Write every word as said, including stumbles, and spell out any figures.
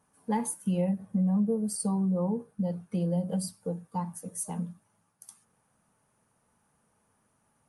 Last year, the number was so low that they let us put tax exempt.